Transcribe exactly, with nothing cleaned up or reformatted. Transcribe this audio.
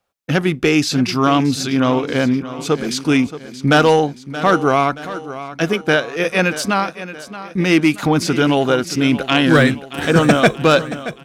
heavy bass and drums, you know, and so basically metal, hard rock. I think that, and it's not maybe coincidental that it's named Iron. Right. I don't know, but